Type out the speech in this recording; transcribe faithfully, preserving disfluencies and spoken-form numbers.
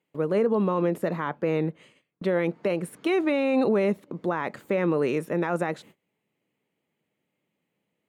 relatable moments that happen during Thanksgiving with Black families. And that was actually